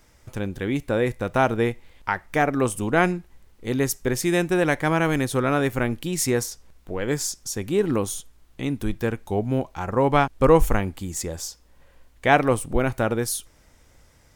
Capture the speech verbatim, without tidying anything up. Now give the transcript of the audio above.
Nuestra entrevista de esta tarde a Carlos Durán, él es presidente de la Cámara Venezolana de Franquicias. Puedes seguirlos en Twitter como arroba profranquicias. Carlos, buenas tardes.